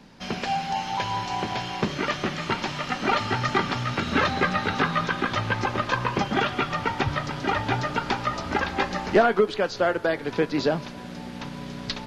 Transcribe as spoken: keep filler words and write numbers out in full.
You know how groups got started back in the fifties, Al?